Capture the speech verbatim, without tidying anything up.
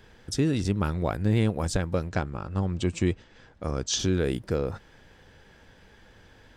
其实已经蛮晚，那天晚上也不能干嘛，那我们就去呃吃了一个